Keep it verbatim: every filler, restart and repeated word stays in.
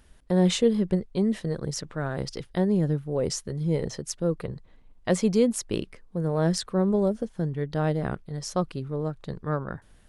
and I should have been infinitely surprised if any other voice than his had spoken, as he did speak when the last grumble of the thunder died out in a sulky, reluctant murmur.